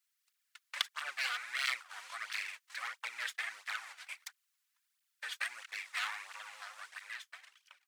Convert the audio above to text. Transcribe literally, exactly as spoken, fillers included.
gonna be on me. I'm gonna be dropping this thing down. This thing will be down a little lower than this thing.